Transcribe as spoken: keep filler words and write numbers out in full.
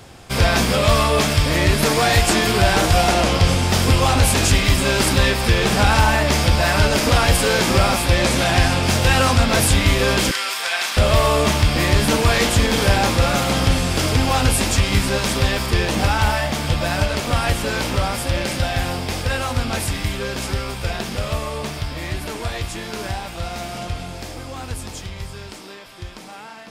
Jesus lifted high, the banner of Christ across this land, that all men might see the truth and know is the way to heaven. We want to see Jesus lifted high, the banner of Christ across this land, that all men might see the truth and know is the way to heaven. We want to see Jesus lifted high.